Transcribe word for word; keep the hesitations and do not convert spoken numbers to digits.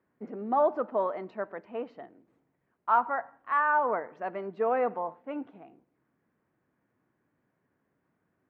into multiple interpretations, offer hours of enjoyable thinking.